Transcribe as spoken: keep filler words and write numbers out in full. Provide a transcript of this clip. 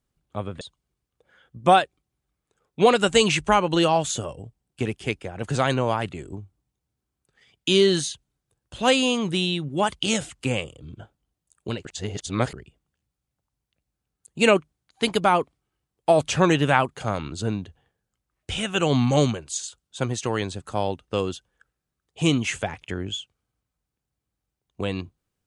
of events. But one of the things you probably also get a kick out of, because I know I do, is playing the what-if game when it hits Mercury. You know, think about alternative outcomes and pivotal moments. Some historians have called those hinge factors, when